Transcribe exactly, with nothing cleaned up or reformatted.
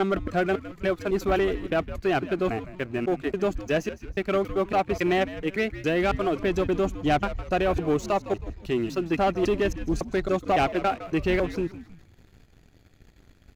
Number third number option इस वाले तो यहाँ पे दोस्त कर देना। ओके दोस्त जैसे करोगे आप इस नया एक जाएगा अपन पे जो पे दोस्त यहाँ पे सारे ऑप्शन दोस्त आपको दिखेंगे सब दिखा दीजिए। उस पे दोस्त यहाँ पे देखिएगा ऑप्शन